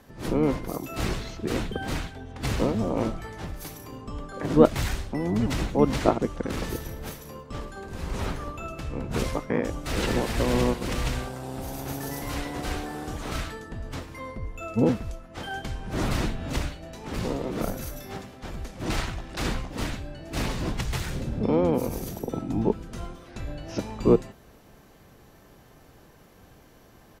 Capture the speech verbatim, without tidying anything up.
Hmm, mampus gitu. Oh. Dua. Hmm, oh ditarik ternyata. Hmm, pakai motor. Hmm. Oh, nah. Hmm, combo sekut.